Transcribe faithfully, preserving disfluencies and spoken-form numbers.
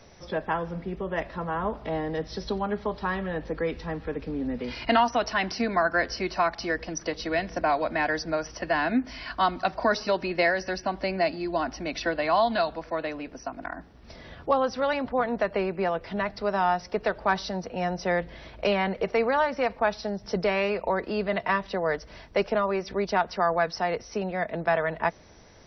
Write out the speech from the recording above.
to a thousand people that come out, and it's just a wonderful time, and it's a great time for the community. And also a time too, Margaret, to talk to your constituents about what matters most to them. Um, of course, you'll be there. Is there something that you want to make sure they all know before they leave the seminar? Well, it's really important that they be able to connect with us, get their questions answered, and if they realize they have questions today or even afterwards, they can always reach out to our website at Senior and Veteran Excellence.